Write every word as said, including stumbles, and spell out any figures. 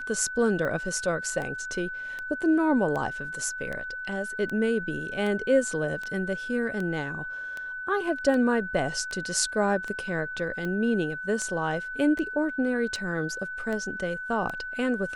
the splendor of historic sanctity, but the normal life of the Spirit, as it may be and is lived in the here and now. I have done my best to describe the character and meaning of this life in the ordinary terms of present-day thought, and with